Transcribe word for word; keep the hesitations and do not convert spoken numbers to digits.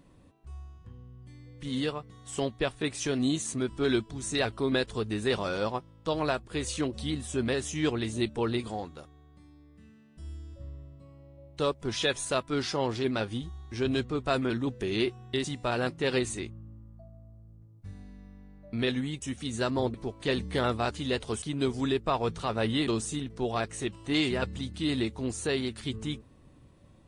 Pire, son perfectionnisme peut le pousser à commettre des erreurs, tant la pression qu'il se met sur les épaules est grande. Top Chef, ça peut changer ma vie, je ne peux pas me louper, et si pas l'intéresser. Mais lui, suffisamment pour quelqu'un va-t-il être qui ne voulait pas retravailler docile pour accepter et appliquer les conseils et critiques?